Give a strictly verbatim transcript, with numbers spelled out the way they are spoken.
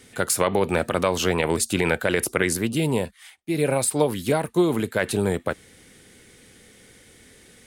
как свободное продолжение «Властелина колец» произведения, переросло в яркую увлекательную эпопею.